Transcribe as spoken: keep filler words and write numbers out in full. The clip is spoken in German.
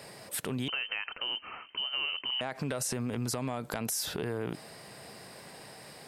Und die merken das im, im Sommer ganz äh,